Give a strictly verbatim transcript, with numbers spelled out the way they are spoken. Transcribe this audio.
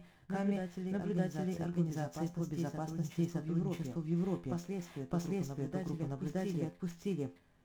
наблюдатели Организации по безопасности и сотрудничеству в Европе. Последствия, Последствия эту группу наблюдателей отпустили.